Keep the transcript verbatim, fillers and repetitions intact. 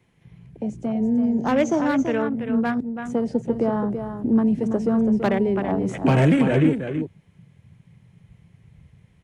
Este, a veces van, a veces pero, van, pero van a hacer su propia, propia manifestación, manifestación paralela. Paralela, paralela, paralela.